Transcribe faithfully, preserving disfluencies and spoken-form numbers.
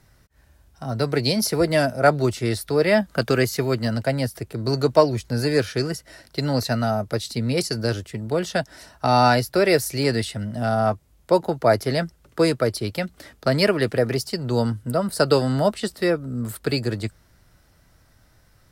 Добрый день. Сегодня рабочая история, которая сегодня наконец-таки благополучно завершилась. Тянулась она почти месяц, даже чуть больше. А, история в следующем. А, покупатели по ипотеке планировали приобрести дом. Дом в садовом обществе в пригороде